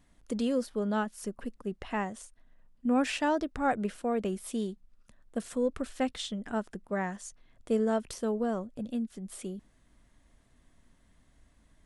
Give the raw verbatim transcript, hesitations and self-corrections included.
The dews will not so quickly pass, nor shall depart before they see the full perfection of the grass they loved so well in infancy.